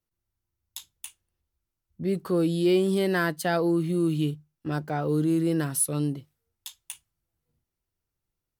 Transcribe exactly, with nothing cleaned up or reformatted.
Biko yie ihe na-acha uhie uhie maka oriri na Sọnde.